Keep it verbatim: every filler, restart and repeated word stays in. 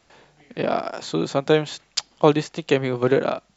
ya so sometimes all these thing can be avoided ah